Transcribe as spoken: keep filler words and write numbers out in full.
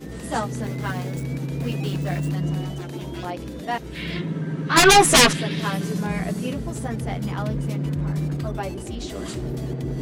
Self sometimes we beat our sentiment like that. I myself sometimes admire a beautiful sunset in Alexander Park or by the seashore.